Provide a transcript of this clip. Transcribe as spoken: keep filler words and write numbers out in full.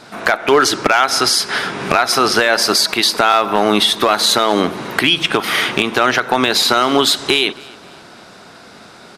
quatorze praças, praças essas que estavam em situação crítica, então já começamos e